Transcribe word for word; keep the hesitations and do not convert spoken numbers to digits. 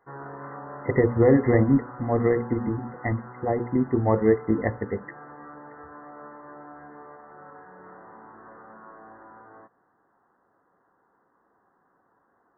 It is well drained, moderately deep, and slightly to moderately acidic.